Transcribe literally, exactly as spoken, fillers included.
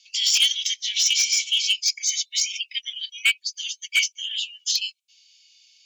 Votació dels exercicis físics que s'especifiquen en l'annex dos d'aquesta resolució.